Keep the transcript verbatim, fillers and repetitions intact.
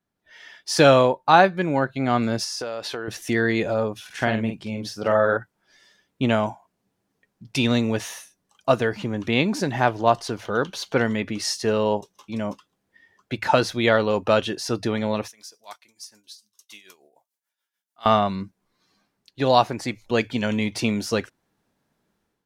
So I've been working on this uh, sort of theory of trying to make games that are, you know, dealing with other human beings and have lots of verbs, but are maybe still, you know, because we are low budget, still doing a lot of things that walking sims do. Um, you'll often see like, you know, new teams like